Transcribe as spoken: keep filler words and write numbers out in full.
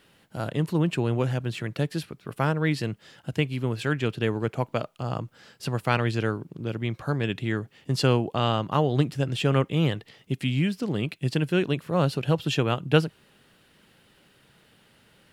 uh, influential in what happens here in Texas with refineries. And I think even with Sergio today, we're going to talk about um, some refineries that are that are being permitted here. And so um, I will link to that in the show note. And if you use the link, it's an affiliate link for us, so it helps the show out. It doesn't